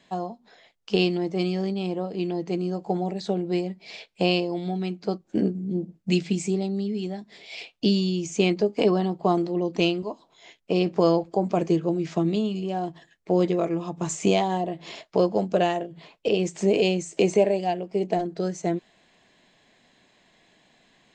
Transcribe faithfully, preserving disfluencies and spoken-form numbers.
que no he tenido dinero y no he tenido cómo resolver eh, un momento mm, difícil en mi vida y siento que, bueno, cuando lo tengo, eh, puedo compartir con mi familia, puedo llevarlos a pasear, puedo comprar ese, es- ese regalo que tanto desean.